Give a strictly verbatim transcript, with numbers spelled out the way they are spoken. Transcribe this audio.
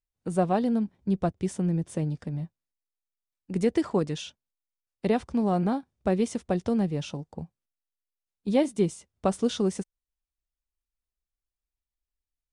заваленном неподписанными ценниками. «Где ты ходишь?» — рявкнула она, повесив пальто на вешалку. «Я здесь», — послышалось